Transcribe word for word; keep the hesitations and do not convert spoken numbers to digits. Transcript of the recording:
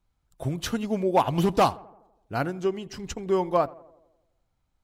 공천이고 뭐고 안 무섭다! 라는 점이 충청도연과